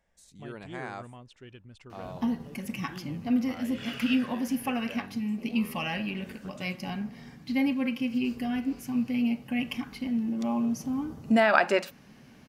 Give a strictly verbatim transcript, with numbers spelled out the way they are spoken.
year and a half. Remonstrated Mister Oh. I look as a captain. I mean, as a, can you obviously follow the captain that you follow? You look at what they've done. Did anybody give you guidance on being a great captain and the role and so on? No, I did